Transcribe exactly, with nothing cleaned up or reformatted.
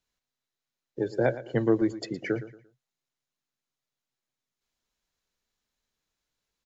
Is that Kimberly's teacher?